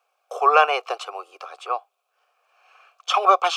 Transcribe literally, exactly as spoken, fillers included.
곤란해했던 제목이기도 하죠. 천구백팔십